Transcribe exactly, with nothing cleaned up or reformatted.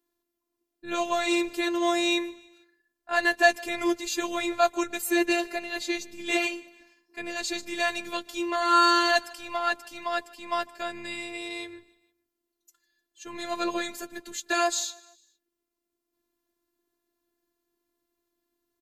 לא רואים, כן רואים. אנא תעדכנו אותי שרואים והכל בסדר, כנראה שיש דיליי. כנראה שיש דיליי, אני כבר כמעט, כמעט, כמעט, כמעט כאן. שומעים אבל רואים קצת מטושטש.